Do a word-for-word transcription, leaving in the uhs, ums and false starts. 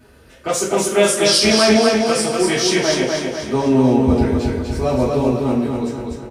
Ca să construiască și mai mult, ca să pune și mai mult. Domnul Pătrăciu, slavă Domnului, Doamne,